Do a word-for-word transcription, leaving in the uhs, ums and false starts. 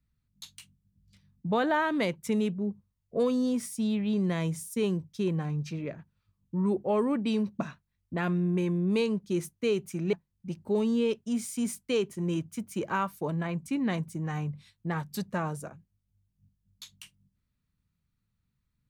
Bola Ahmed Tinubu, onye isi iri na ise nke Naịjirịa, rụrụ ọrụ dị mkpa na mmemme nke steeti Lagos dịka onye isi steeti n'etiti afọ nineteen ninety-nine na two thousand.